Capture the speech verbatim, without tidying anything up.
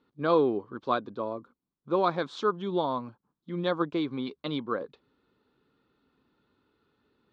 "No," replied the dog, "though I have served you long, you never gave me any bread."